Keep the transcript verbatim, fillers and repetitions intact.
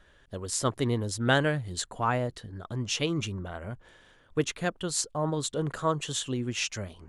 There was something in his manner, his quiet and unchanging manner, which kept us almost unconsciously restrained.